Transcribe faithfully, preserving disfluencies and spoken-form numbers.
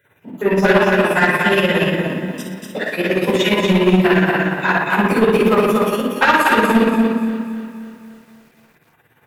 De les prochaines minutes à, à, à, à, à, à, à, à, à, à,